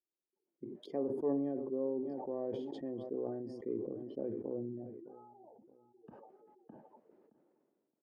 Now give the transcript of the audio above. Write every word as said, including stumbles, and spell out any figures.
The California gold rush changed the landscape of California.